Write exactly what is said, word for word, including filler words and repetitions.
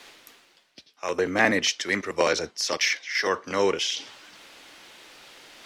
How they managed to improvise at such short notice.